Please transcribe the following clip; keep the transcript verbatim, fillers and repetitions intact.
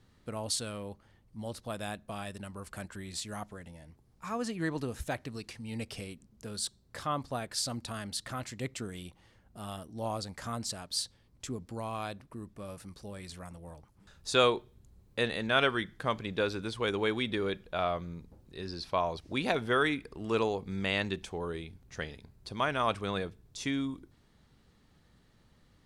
but also multiply that by the number of countries you're operating in. How is it you're able to effectively communicate those complex, sometimes contradictory uh, laws and concepts to a broad group of employees around the world? So, and, and not every company does it this way. The way we do it um, is as follows. We have very little mandatory training. To my knowledge, we only have two